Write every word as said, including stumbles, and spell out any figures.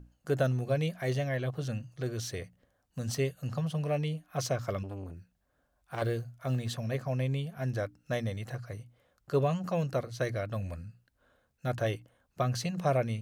गोदान मुगानि आइजें-आइलाफोरजों लोगोसे मोनसे ओंखाम संग्रानि आसा खालामदोंमोन, आरो आंनि संनाय-खावनायनि आनजाद नायनायनि थाखाय गोबां काउन्टार जायगा दंमोन, नाथाय बांसिन भारानि